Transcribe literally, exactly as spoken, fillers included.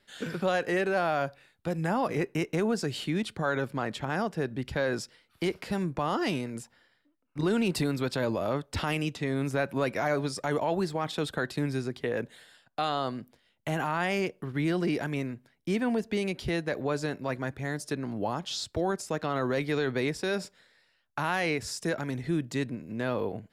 But it, uh, but no, it, it, it was a huge part of my childhood because it combines Looney Tunes, which I love, Tiny Toons. That like I was, I always watched those cartoons as a kid, um, and I really, I mean, even with being a kid that wasn't like my parents didn't watch sports like on a regular basis, I still, I mean, who didn't know